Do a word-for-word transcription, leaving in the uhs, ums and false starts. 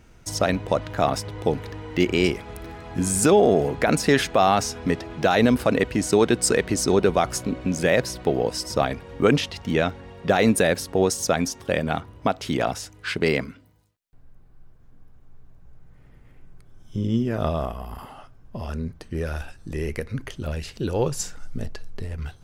sein podcast punkt de. So, ganz viel Spaß mit deinem von Episode zu Episode wachsenden Selbstbewusstsein wünscht dir dein Selbstbewusstseinstrainer Matthias Schwem. Ja, und wir legen gleich los mit dem